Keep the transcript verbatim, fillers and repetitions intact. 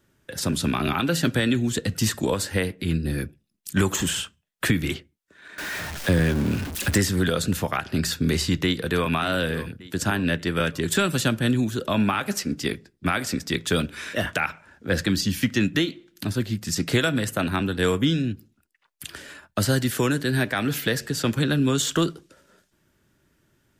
som så mange andre champagnehuse, at de skulle også have en øh, luksus cuvée. Øhm, og det er selvfølgelig også en forretningsmæssig idé, og det var meget øh, betegnende, at det var direktøren for champagnehuset og marketingdirekt, marketingdirektøren, ja. der, hvad skal man sige, fik den idé, og så gik de til kældermesteren, ham der laver vinen, og så havde de fundet den her gamle flaske, som på en eller anden måde stod